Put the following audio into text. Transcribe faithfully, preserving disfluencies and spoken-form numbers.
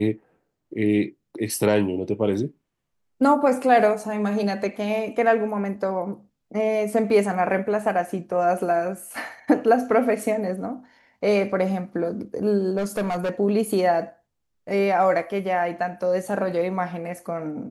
eh, extraño, ¿no te parece? No, pues claro, o sea, imagínate que, que en algún momento eh, se empiezan a reemplazar así todas las, las profesiones, ¿no? Eh, por ejemplo, los temas de publicidad, eh, ahora que ya hay tanto desarrollo de imágenes